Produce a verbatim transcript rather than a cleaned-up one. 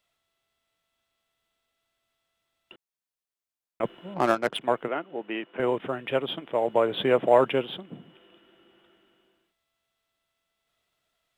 Up on our next mark event will be payload fairing jettison, followed by the C F R jettison.